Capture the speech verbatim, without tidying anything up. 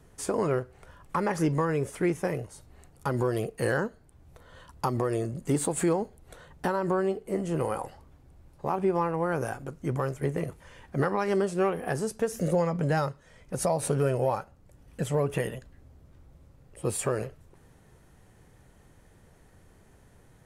cylinder, I'm actually burning three things. I'm burning air, I'm burning diesel fuel, and I'm burning engine oil. A lot of people aren't aware of that, but you burn three things. And remember, like I mentioned earlier, as this piston's going up and down, it's also doing what? It's rotating. So it's turning.